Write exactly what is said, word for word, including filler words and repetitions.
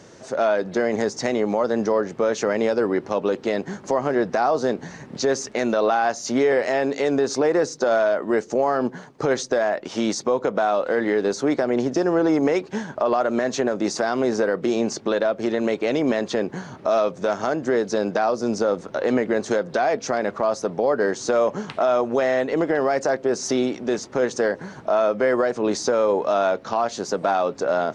Uh, during his tenure, more than George Bush or any other Republican, four hundred thousand just in the last year. And in this latest uh, reform push that he spoke about earlier this week, I mean, he didn't really make a lot of mention of these families that are being split up. He didn't make any mention of the hundreds and thousands of immigrants who have died trying to cross the border. So uh, when immigrant rights activists see this push, they're uh, very rightfully so uh, cautious about uh,